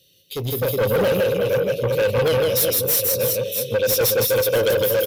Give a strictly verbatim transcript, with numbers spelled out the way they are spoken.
che di fatto non è, perché non è una soluzione, nel senso che